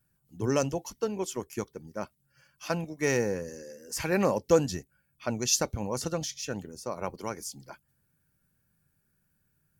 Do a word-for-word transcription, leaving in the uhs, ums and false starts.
논란도 컸던 것으로 기억됩니다. 한국의 사례는 어떤지 한국의 시사평론가 서정식 씨 연결해서 알아보도록 하겠습니다.